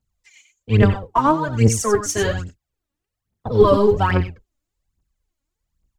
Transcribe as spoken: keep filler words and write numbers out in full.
You know, all of these sorts of low vibe